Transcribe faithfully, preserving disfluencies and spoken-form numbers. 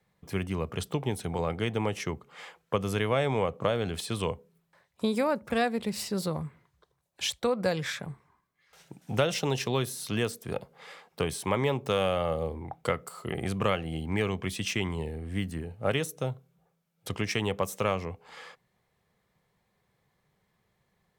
Твердила преступницей была Гайда Мачук. Подозреваемую отправили в СИЗО. Ее отправили в СИЗО. Что дальше? Дальше началось следствие. То есть с момента, как избрали ей меру пресечения в виде ареста, заключения под стражу,